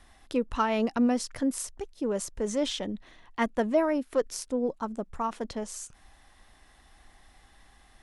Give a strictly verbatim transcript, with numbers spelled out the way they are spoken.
occupying a most conspicuous position at the very footstool of the prophetess.